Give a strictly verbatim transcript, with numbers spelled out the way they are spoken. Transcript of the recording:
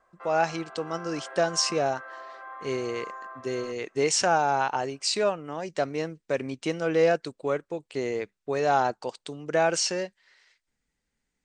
puedas ir tomando distancia eh, de, de esa adicción, ¿no? Y también permitiéndole a tu cuerpo que pueda acostumbrarse